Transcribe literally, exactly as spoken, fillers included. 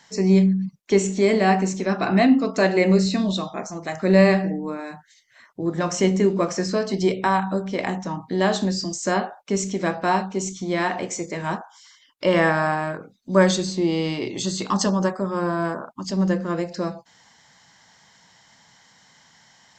Se dire qu'est-ce qui est là, qu'est-ce qui va pas. Même quand tu as de l'émotion, genre par exemple de la colère ou, euh, ou de l'anxiété ou quoi que ce soit, tu dis, ah, ok, attends, là je me sens ça, qu'est-ce qui va pas, qu'est-ce qu'il y a, et cetera. Et euh, ouais, je suis, je suis entièrement d'accord, euh, entièrement d'accord avec toi.